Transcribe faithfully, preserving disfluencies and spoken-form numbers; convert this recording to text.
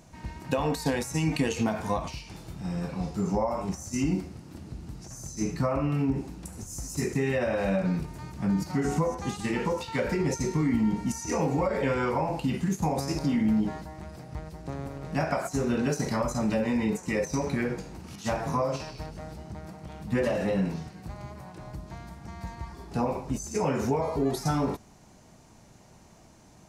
Donc, c'est un signe que je m'approche. Euh, on peut voir ici, c'est comme si c'était euh, un petit peu, pas, je dirais pas picoté, mais c'est pas uni. Ici, on voit un rond qui est plus foncé qui est uni. Là, à partir de là, ça commence à me donner une indication que j'approche de la veine. Donc, ici, on le voit au centre.